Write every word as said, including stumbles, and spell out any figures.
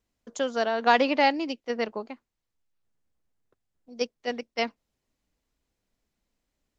सोचो जरा, गाड़ी के टायर नहीं दिखते तेरे को क्या? दिखते दिखते।